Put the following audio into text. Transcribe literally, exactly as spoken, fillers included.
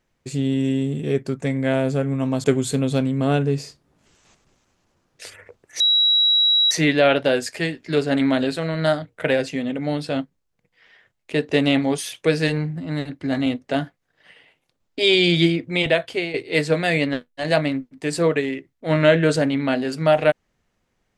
Si eh, tú tengas alguna más, te gusten los animales. Sí, la verdad es que los animales son una creación hermosa que tenemos pues en, en el planeta. Y mira que eso me viene a la mente sobre uno de los animales más raros.